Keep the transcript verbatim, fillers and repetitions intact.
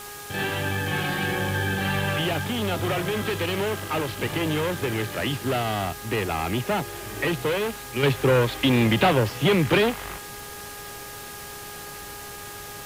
Y aquí, naturalmente, tenemos a los pequeños de nuestra isla de la amistad. Esto es, nuestros invitados siempre